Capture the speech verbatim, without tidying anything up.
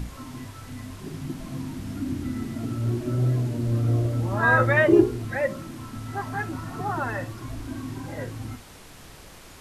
Uh, red, red. Come on.